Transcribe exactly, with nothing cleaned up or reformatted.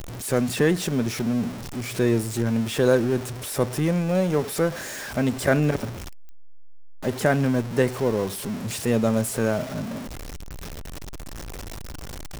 Sen şey için mi düşündün üç D yazıcı, yani bir şeyler üretip satayım mı, yoksa hani kendime kendime dekor olsun işte, ya da mesela hani